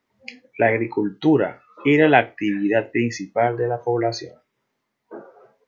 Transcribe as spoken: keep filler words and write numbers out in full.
La agricultura era la actividad principal de la población.